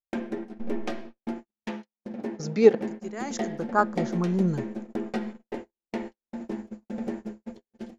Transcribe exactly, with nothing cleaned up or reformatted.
Сбер, ты теряешь, когда какаешь малина?